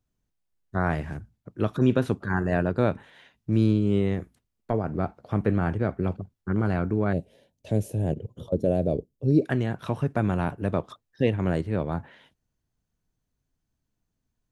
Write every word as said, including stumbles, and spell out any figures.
ใช่ครับเราก็มีประสบการณ์แล้วแล้วก็มีประวัติว่าความเป็นมาที่แบบเราผ่านนั้นมาแล้วด้วยทางสถานทูตเขาจะได้แบบเฮ้ยอันเนี้ยเขาเคยไปมาละแล้วแบบเขาเคยทำอะไรที่แบบว่า